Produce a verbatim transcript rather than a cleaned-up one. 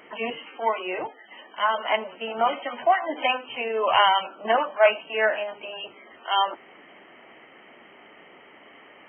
use for you. Um, and the most important thing to um, note right here in the um,